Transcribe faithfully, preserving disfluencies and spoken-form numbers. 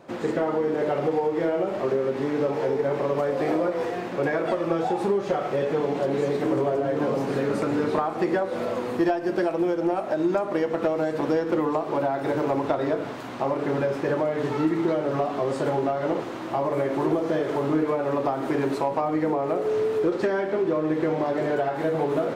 ചിക്കാഗോയിലെ കടന്നു പോവുകയാണ്. അവിടെയുള്ള ജീവിതം അനുഗ്രഹപ്രദമായി തീരുവാൻ അവനേർപ്പെടുന്ന ശുശ്രൂഷ ഏറ്റവും അനുഗ്രഹിക്കപ്പെടുവാനായിട്ട് നമുക്ക് ദൈവസന്നിധിയിൽ പ്രാർത്ഥിക്കാം. ഈ രാജ്യത്ത് കടന്നു വരുന്ന എല്ലാ പ്രിയപ്പെട്ടവരുടെ ഹൃദയത്തിലുള്ള ഒരാഗ്രഹം നമുക്കറിയാം. അവർക്കിവിടെ സ്ഥിരമായിട്ട് ജീവിക്കുവാനുള്ള അവസരം ഉണ്ടാകണം. അവരുടെ കുടുംബത്തെ കൊണ്ടുവരുവാനുള്ള താല്പര്യം സ്വാഭാവികമാണ്. തീർച്ചയായിട്ടും ജോണിക്കും അങ്ങനെ ഒരു ആഗ്രഹമുണ്ട്.